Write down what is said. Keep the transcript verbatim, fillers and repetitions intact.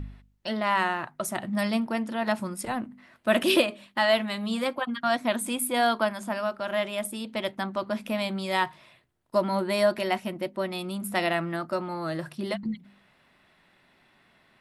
la, o sea, no le encuentro la función, porque, a ver, me mide cuando hago ejercicio, cuando salgo a correr y así, pero tampoco es que me mida como veo que la gente pone en Instagram, ¿no? Como los kilómetros.